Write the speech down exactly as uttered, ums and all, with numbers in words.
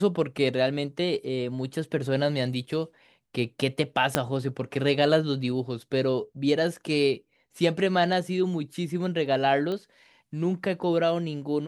porque realmente eh, muchas personas me han dicho que ¿qué te pasa, José? ¿Por qué regalas los dibujos? Pero vieras que siempre me han nacido muchísimo en regalarlos. Nunca he cobrado ninguno.